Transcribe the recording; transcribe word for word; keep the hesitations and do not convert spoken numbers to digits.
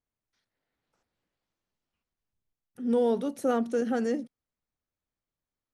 Ne oldu? Trump da hani